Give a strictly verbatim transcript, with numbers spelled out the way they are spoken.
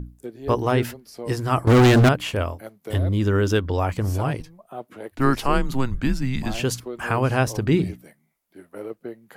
But life is not really a nutshell, and neither is it black and white. There are times when busy is just how it has to be.